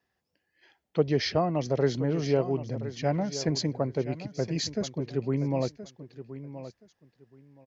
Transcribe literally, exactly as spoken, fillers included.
Tot i això, en els darrers mesos hi ha hagut, de mitjana, cent cinquanta viquipedistes contribuint molt activament.